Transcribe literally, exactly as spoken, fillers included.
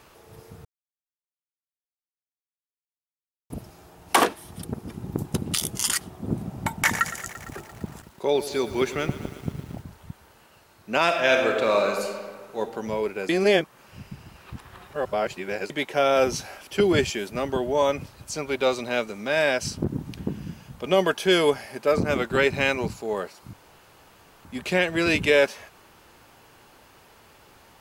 Cold Steel Bushman. Not advertised or promoted as Finland or because of two issues. Number one, it simply doesn't have the mass. But number two, it doesn't have a great handle for it. You can't really get